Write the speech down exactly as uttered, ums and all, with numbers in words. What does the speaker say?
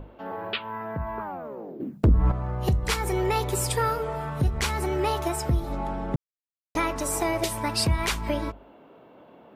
It doesn't make us strong, it doesn't make us weak. Type to service like Shotri.